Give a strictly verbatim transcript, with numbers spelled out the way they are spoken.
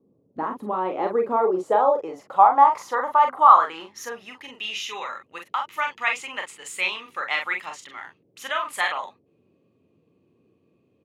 That's why every car we sell is CarMax certified quality, so you can be sure, with upfront pricing that's the same for every customer. So don't settle.